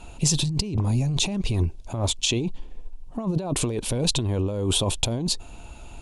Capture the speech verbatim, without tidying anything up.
"Is it indeed my young champion?" asked she, rather doubtfully at first in her low, soft tones.